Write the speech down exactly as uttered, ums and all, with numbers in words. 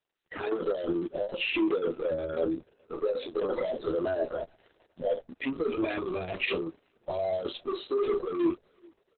kind of um, offshoot of um, Progressive Democrats of America, that People's Demand of Action are specifically